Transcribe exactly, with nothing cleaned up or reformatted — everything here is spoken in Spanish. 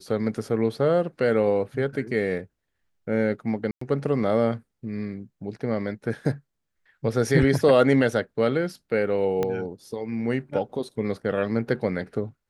usualmente suelo usar, pero fíjate Ok. que eh, como que no encuentro nada mm, últimamente. O sea, sí he visto animes actuales, Ya. pero son muy No, pocos con los que realmente conecto.